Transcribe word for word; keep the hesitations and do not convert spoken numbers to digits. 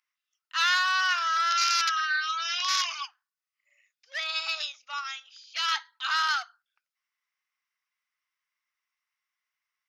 Ah! Please, Vine, shut up!